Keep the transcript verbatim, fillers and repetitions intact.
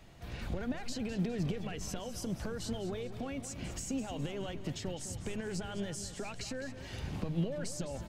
What I'm actually going to do is give myself some personal waypoints, see how they like to troll spinners on this structure, but more so,